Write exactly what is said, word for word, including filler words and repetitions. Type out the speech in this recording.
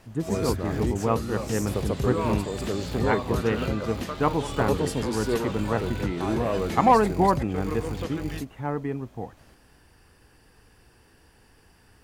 Difficulties over welfare payments in Britain and accusations of double standards towards Cuban refugees. I'm Maureen Gordon, and this is B B C Caribbean Report.